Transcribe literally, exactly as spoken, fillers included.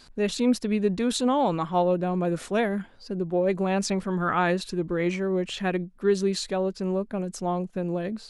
"There seems to be the deuce and all in the hollow down by the flare," said the boy, glancing from her eyes to the brazier, which had a grisly skeleton look on its long, thin legs.